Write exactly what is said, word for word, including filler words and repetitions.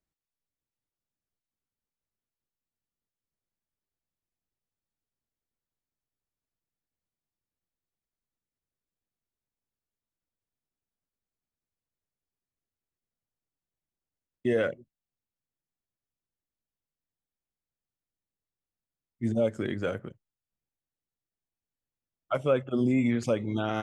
Yeah, exactly, exactly. I feel like the league is just like, nah,